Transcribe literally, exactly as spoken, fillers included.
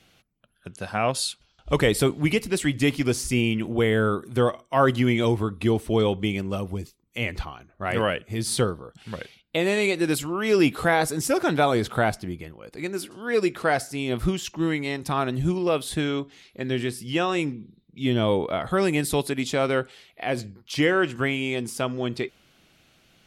at the house. Okay, so we get to this ridiculous scene where they're arguing over Guilfoyle being in love with Anton, right? Right. His server. Right. And then they get to this really crass, and Silicon Valley is crass to begin with. Again, this really crass scene of who's screwing Anton and who loves who, and they're just yelling, you know, uh, hurling insults at each other as Jared's bringing in someone to